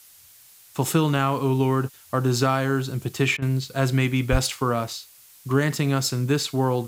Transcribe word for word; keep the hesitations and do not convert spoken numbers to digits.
Fulfill now, O Lord, our desires and petitions as may be best for us, granting us in this world